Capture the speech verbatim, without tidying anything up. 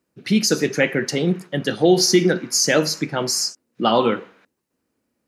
the peaks of your track are tamed, and the whole signal itself becomes louder.